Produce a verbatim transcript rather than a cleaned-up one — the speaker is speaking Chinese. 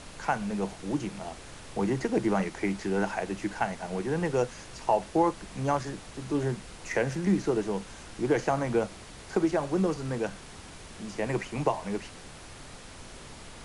看那个湖景啊，我觉得这个地方也可以值得孩子去看一看。我觉得那个草坡，你要是都是全是绿色的时候，有点像那个，特别像 Windows 那个以前那个屏保那个屏。